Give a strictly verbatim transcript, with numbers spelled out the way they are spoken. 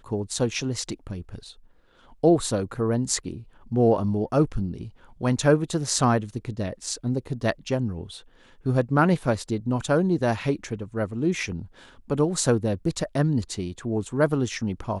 called Socialistic Papers. Also, Kerensky, more and more openly, went over to the side of the cadets and the cadet generals, who had manifested not only their hatred of revolution, but also their bitter enmity towards revolutionary parties